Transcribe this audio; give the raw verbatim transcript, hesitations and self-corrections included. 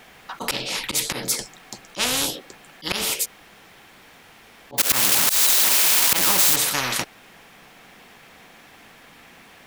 Oké, okay, dus punt E ligt op vijf. En antwoord vragen.